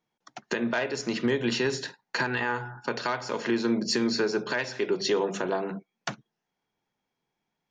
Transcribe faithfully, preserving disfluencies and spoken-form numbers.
Wenn beides nicht möglich ist, kann er Vertragsauflösung beziehungsweise Preisreduzierung verlangen.